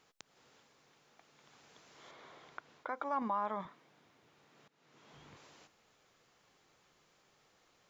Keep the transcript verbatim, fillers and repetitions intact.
как ламару